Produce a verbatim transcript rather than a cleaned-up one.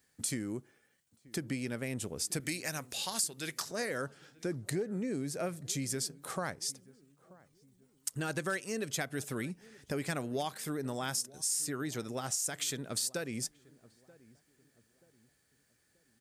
to to be an evangelist, to be an apostle, to declare the good news of Jesus Christ. Now, at the very end of chapter three, that we kind of walk through in the last series or the last section of studies,